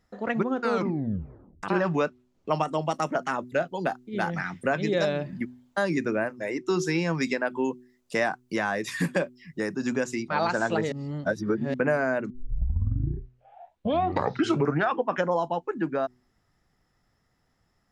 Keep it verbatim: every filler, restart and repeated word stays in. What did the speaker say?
kurang banget tuh. Skillnya buat lompat-lompat tabrak-tabrak kok nggak nggak iya. nabrak gitu iya. kan gimana gitu kan. Nah itu sih yang bikin aku kayak ya itu ya itu juga sih malas lah ya. Benar. Hmm, tapi sebenarnya aku pakai roll apapun juga